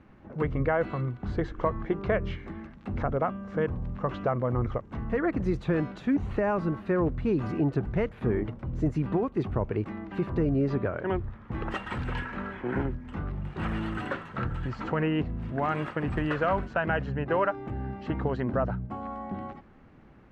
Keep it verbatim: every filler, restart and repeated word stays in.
We can go from six o'clock pig catch, cut it up, fed, crock's done by nine o'clock. He reckons he's turned two thousand feral pigs into pet food since he bought this property fifteen years ago. Come on. He's twenty-one, twenty-two years old, same age as my daughter. She calls him brother.